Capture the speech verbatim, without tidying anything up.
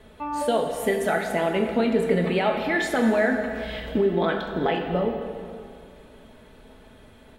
So since our sounding point is going to be out here somewhere, we want light bow,